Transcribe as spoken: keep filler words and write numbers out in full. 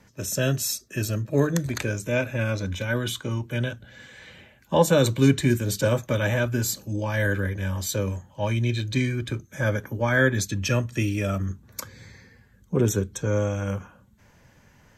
The Sense is important because that has a gyroscope in it. Also has Bluetooth and stuff, but I have this wired right now. So all you need to do to have it wired is to jump the, um, what is it? Uh,